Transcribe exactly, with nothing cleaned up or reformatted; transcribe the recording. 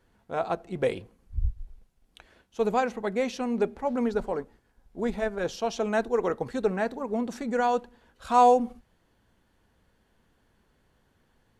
uh, at eBay. So the virus propagation, the problem is the following. We have a social network or a computer network. We want to figure out how